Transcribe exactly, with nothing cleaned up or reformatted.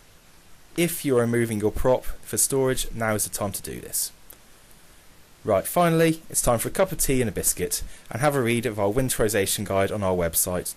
If you are moving your prop for storage, now is the time to do this. Right, finally, it's time for a cup of tea and a biscuit, and have a read of our winterization guide on our website